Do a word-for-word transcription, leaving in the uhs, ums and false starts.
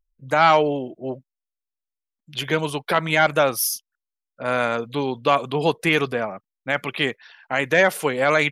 dar o, o digamos, o caminhar das, uh, do, do, do roteiro dela, né? Porque a ideia foi ela ir